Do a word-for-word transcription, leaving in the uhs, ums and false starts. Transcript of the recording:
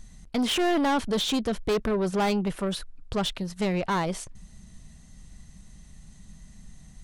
And sure enough, the sheet of paper was lying before Plushkin's very eyes.